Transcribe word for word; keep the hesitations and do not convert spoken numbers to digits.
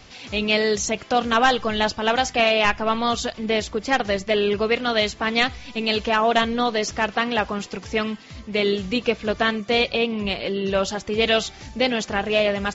en el sector naval, con las palabras que acabamos de escuchar desde el Gobierno de España, en el que ahora no descartan la construcción del dique flotante en los astilleros de nuestra ría y además